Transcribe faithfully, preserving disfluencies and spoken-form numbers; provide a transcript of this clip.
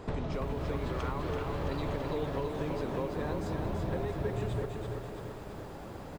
You can juggle things around, and you can hold both things in both hands and make pictures.